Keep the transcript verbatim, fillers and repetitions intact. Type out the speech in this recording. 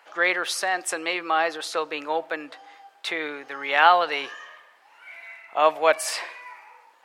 greater sense, and maybe my eyes are still being opened to the reality of what's